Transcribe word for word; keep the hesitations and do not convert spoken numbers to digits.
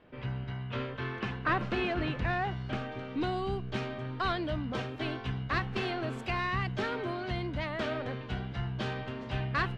I feel the earth move under my feet. I feel the sky tumbling down. I